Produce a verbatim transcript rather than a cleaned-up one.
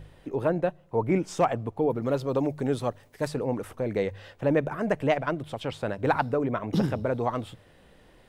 اوغندا هو جيل صاعد بقوه بالمناسبه، وده ممكن يظهر في كاس الامم الافريقيه الجايه. فلما يبقى عندك لاعب عنده تسعتاشر سنه بيلعب دولي مع منتخب بلده وهو عنده